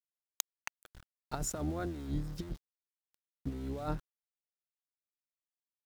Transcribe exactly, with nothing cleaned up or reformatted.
Asa mua ni iji niwa